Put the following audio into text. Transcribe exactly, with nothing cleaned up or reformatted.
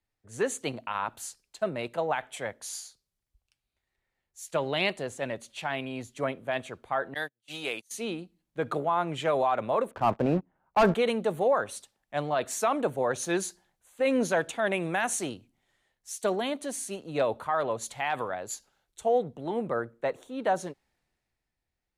existing ops to make electrics. Stellantis and its Chinese joint venture partner, G A C, the Guangzhou Automotive Company, are getting divorced. And like some divorces, things are turning messy. Stellantis C E O Carlos Tavares told Bloomberg that he doesn't